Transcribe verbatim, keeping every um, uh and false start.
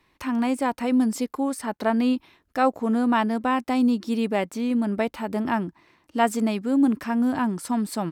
थांनाय जाथाय मोनसेखौ सात्रानै गावखौनो मानोबा दायनिगिरिबादि मोनबाय थादों आं, लाजिनायबो मोनखाङो आं सम सम।